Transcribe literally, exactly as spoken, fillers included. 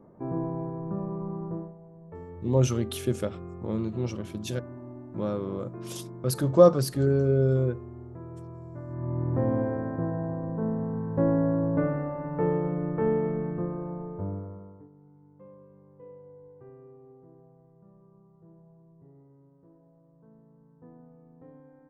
Moi, j'aurais kiffé faire. Honnêtement, j'aurais fait direct. Ouais, ouais, ouais. Parce que quoi? Parce que...